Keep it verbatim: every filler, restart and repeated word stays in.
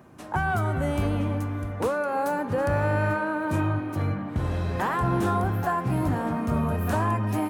All things were done. I don't know if I can, I don't know if I can.